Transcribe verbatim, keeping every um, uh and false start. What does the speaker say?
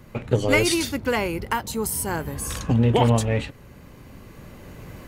Lady of the Glade at your service. Oh, nicht nochmal nicht.